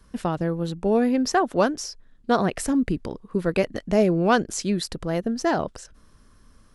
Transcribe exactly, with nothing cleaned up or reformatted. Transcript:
My father was a boy himself once, not like some people who forget that they once used to play themselves.